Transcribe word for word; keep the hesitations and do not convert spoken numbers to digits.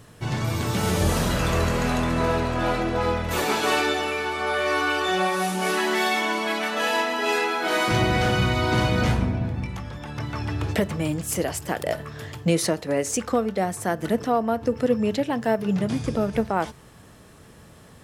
ප්‍රථමයෙන් සිරස්තල New south Wales Covid ආසාදන තවමත් උපරිමයට ළඟා වී නොමැති බවට වාර්තා